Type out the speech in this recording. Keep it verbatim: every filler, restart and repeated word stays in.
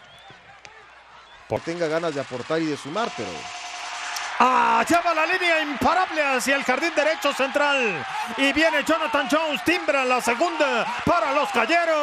Por tenga ganas de aportar y de sumar, pero... Ah, lleva la línea imparable hacia el jardín derecho central. Y viene Jonathan Jones, timbra la segunda para los Cayeros.